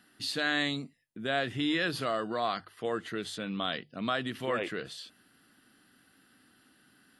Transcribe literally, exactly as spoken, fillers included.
saying that he is our rock, fortress, and might, a mighty fortress.